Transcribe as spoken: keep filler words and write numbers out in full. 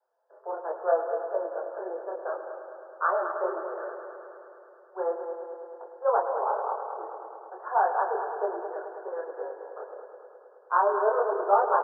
For as I dwell in faith of criticism, I am sitting here with, I feel like a lot of opportunity, because I've been sitting here very, very differently. I literally regard my